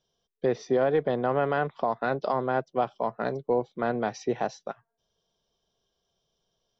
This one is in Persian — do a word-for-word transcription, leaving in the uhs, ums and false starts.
بسیاری به نام من خواهند آمد و خواهند گفت من مسیح هستم.